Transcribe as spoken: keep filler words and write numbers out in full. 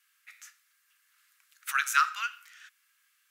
it. For example,